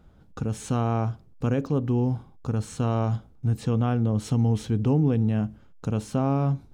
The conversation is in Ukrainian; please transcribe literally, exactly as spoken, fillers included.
краса перекладу, краса національного самоусвідомлення, краса